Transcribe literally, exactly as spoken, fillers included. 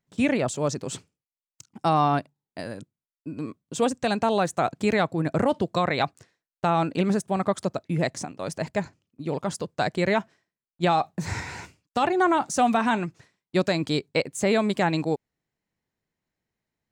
kirjasuositus. Uh, suosittelen tällaista kirjaa kuin Rotukarja. Tämä on ilmeisesti vuonna kaksituhattayhdeksäntoista ehkä julkaistu tämä kirja. Ja tarinana se on vähän jotenkin, että se ei ole mikään niinku